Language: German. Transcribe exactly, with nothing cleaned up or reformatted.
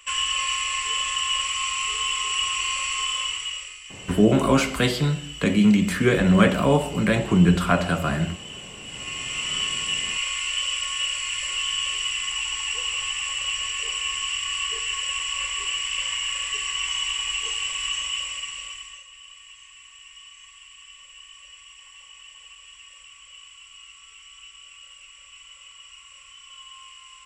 Drohung aussprechen, da ging die Tür erneut auf und ein Kunde trat herein.